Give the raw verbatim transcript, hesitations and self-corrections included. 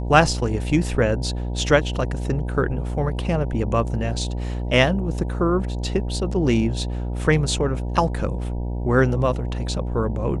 Lastly, a few threads stretched like a thin curtain form a canopy above the nest, and with the curved tips of the leaves frame a sort of alcove wherein the mother takes up her abode.